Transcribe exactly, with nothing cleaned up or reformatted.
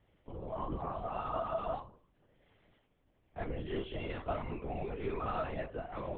أمجد شيخا رواية أو